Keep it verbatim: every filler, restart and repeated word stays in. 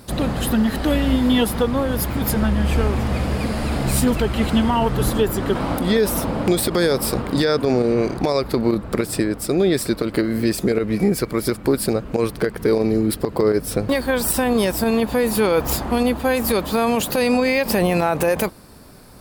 Что, что никто и не остановит Путина, ничего. Сил таких немало в свете. Есть, но все боятся. Я думаю, мало кто будет противиться. Ну, если только весь мир объединится против Путина, может, как-то он и успокоится. Мне кажется, нет, он не пойдет. Он не пойдет, потому что ему и это не надо. Это